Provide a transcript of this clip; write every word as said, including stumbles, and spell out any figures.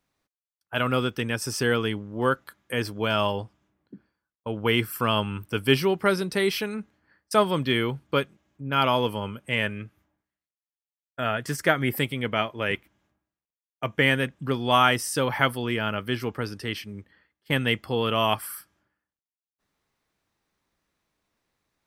I don't know that they necessarily work as well away from the visual presentation. Some of them do, but not all of them. And uh, it just got me thinking about like a band that relies so heavily on a visual presentation. Can they pull it off